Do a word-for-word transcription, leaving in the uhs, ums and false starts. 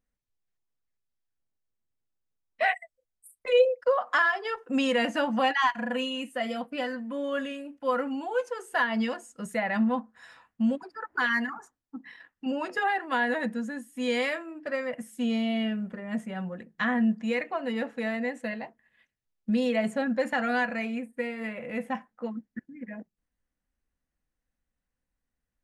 Cinco años, mira, eso fue la risa. Yo fui al bullying por muchos años, o sea, éramos muchos hermanos, muchos hermanos, entonces siempre, me- siempre me hacían bullying. Antier, cuando yo fui a Venezuela, mira, eso empezaron a reírse de esas cosas. Mira.